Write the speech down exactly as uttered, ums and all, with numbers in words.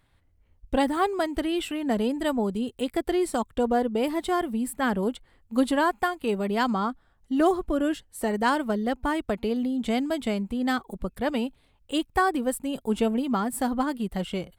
પ્રધાનમંત્રી શ્રી નરેન્દ્ર મોદી એકત્રીસ ઓક્ટોબર બે હજાર વીસના રોજ ગુજરાતના કેવડિયામાં લોહપુરુષ સરદાર વલ્લભભાઈ પટેલની જન્મજયંતિના ઉપક્રમે એકતા દિવસની ઉજવણીમાં સહભાગી થશે.